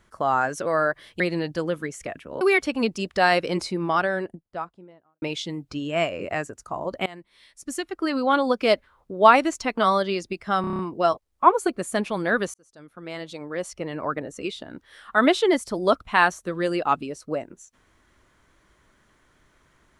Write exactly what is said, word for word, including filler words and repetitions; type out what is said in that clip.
clause or creating a delivery schedule. We are taking a deep dive into modern document automation, D A, as it's called. And specifically, we want to look at why this technology has become, well, almost like the central nervous system for managing risk in an organization. Our mission is to look past the really obvious wins.